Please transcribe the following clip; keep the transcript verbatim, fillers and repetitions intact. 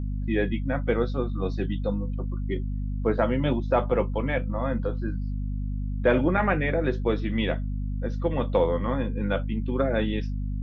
fidedigna, pero esos los evito mucho porque pues a mí me gusta proponer, ¿no? Entonces, de alguna manera les puedo decir, mira, es como todo, ¿no? En, en la pintura ahí es